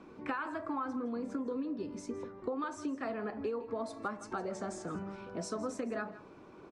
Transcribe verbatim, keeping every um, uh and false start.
Casa com as Mamães Sandominguenses. Como assim, Cairana, eu posso participar dessa ação? É só você gravar